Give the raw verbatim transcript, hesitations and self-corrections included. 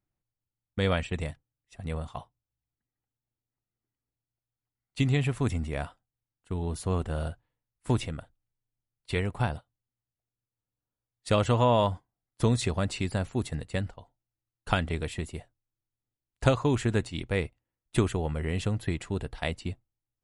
每晚十点向你问好。今天是父亲节啊，祝所有的父亲们节日快乐。小时候总喜欢骑在父亲的肩头，看这个世界。他厚实的脊背就是我们人生最初的台阶。